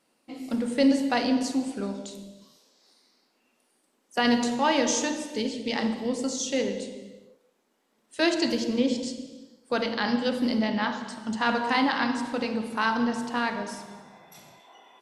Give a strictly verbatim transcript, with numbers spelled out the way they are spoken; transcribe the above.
und du findest bei ihm Zuflucht. Seine Treue schützt dich wie ein großes Schild. Fürchte dich nicht vor den Angriffen in der Nacht und habe keine Angst vor den Gefahren des Tages.